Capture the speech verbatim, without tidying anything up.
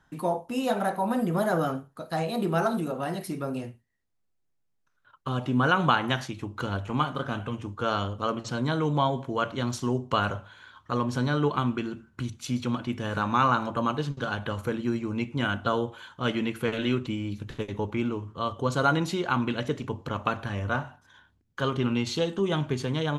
Di kopi yang rekomen di mana Bang? K- Kayaknya di Malang juga banyak sih Bang ya. Eh, di Malang banyak sih juga, cuma tergantung juga. Kalau misalnya lu mau buat yang slow bar, kalau misalnya lu ambil biji cuma di daerah Malang, otomatis nggak ada value uniknya atau eh, unique value di kedai kopi lu. Eh, gua saranin sih ambil aja di beberapa daerah. Kalau di Indonesia itu yang biasanya yang